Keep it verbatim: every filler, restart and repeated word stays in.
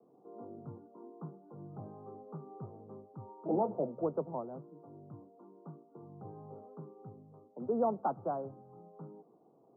ผมว่าผมควรจะพอแล้วผมจะยอมตัดใจ